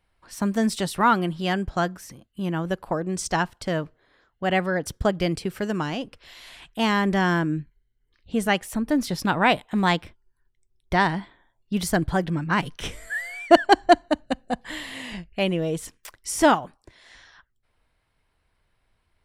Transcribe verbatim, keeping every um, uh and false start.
something's just wrong. And he unplugs, you know, the cord and stuff to whatever it's plugged into for the mic. And um, he's like, something's just not right. I'm like, duh, you just unplugged my mic. Anyways, so